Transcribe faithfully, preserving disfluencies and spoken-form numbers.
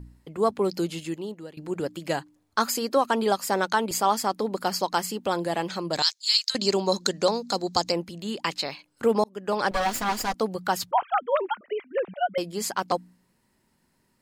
dua puluh tujuh Juni dua ribu dua puluh tiga. Aksi itu akan dilaksanakan di salah satu bekas lokasi pelanggaran H A M berat, yaitu di Rumoh Gedong, Kabupaten Pidi, Aceh. Rumoh Gedong adalah salah satu bekas strategis atau